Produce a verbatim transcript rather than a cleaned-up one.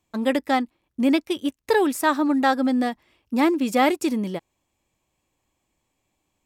പങ്കെടുക്കാൻ നിനക്ക് ഇത്ര ഉത്സാഹമുണ്ടാകുമെന്ന് ഞാൻ വിചാരിച്ചിരുന്നില്ല!